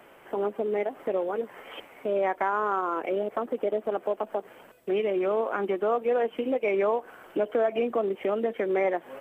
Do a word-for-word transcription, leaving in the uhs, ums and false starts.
son enfermeras, pero bueno, eh, acá ellas están, si quiere se la puedo pasar. Mire, yo ante todo quiero decirle que yo no estoy aquí en condición de enfermera,